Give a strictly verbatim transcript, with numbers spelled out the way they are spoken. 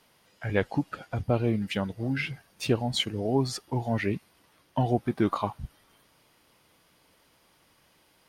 À la coupe apparaît une viande rouge tirant sur le rose orangé, enrobée de gras.